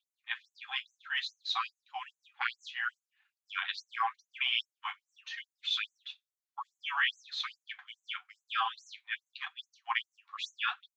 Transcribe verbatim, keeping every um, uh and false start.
if you increase the size code you have here, that is down to three point two percent. Or if you raise the size you will yield down significantly twenty percent.